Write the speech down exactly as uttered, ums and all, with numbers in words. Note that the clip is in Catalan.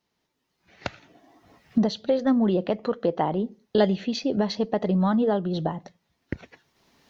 Després de morir aquest propietari, l'edifici va ser patrimoni del bisbat.